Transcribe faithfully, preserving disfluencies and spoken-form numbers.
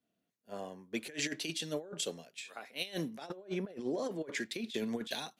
um, because you're teaching the word so much. Right. And by the way, you may love what you're teaching, which I,